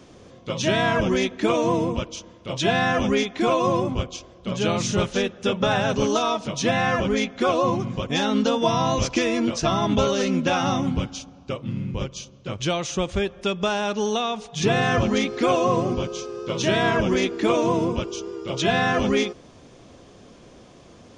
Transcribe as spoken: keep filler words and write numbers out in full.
Jericho, Jericho, Joshua fit the battle of Jericho, and the walls came tumbling down. Joshua fit the battle of Jericho, Jericho, Jericho.